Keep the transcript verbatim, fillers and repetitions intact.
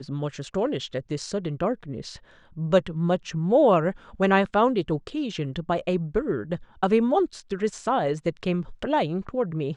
much astonished at this sudden darkness, but much more when I found it occasioned by a bird of a monstrous size that came flying toward me.